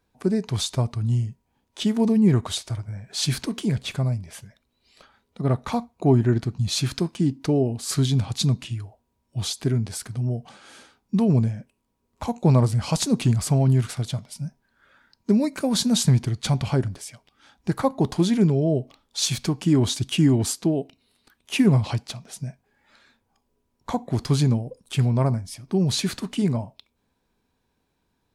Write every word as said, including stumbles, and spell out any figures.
アップデートした後にキーボード入力してたらね、シフトキーが効かないんですね。だからカッコを入れるときにシフトキーと数字のはちのキーを押してるんですけども、どうもね、カッコにならずにはちのキーがそのまま入力されちゃうんですね。で、もう一回押し出してみてるとちゃんと入るんですよ。で、カッコを閉じるのをシフトキーを押してきゅうを押すときゅうが入っちゃうんですね。カッコを閉じの記号にならないんですよ。どうもシフトキーが